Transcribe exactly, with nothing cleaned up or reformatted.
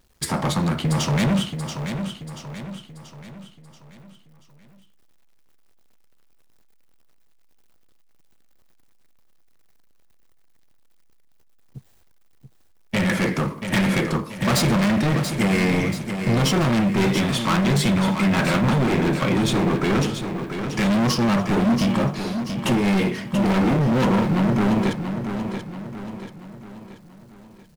está pasando aquí más o menos, aquí más o menos, aquí más o menos, aquí más o menos, aquí más o menos, aquí más o menos. En efecto, en efecto, básicamente, eh, no solamente en España, sino en la gran mayoría de países europeos, tenemos una política que de algún modo, no me preguntes,